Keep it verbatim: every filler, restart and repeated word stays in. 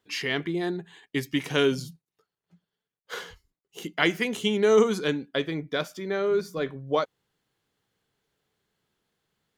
champion is because he, I think he knows, and I think Dusty knows, like, what